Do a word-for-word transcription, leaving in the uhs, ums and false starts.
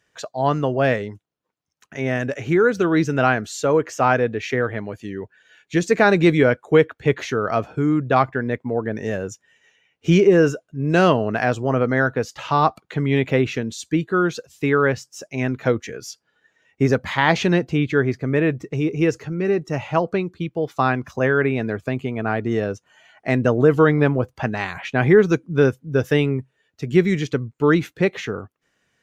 on the way. And here is the reason that I am so excited to share him with you. Just to kind of give you a quick picture of who Doctor Nick Morgan is. He is known as one of America's top communication speakers, theorists, and coaches. He's a passionate teacher. He's committed. He, he is committed to helping people find clarity in their thinking and ideas and delivering them with panache. Now, here's the, the, the thing to give you just a brief picture.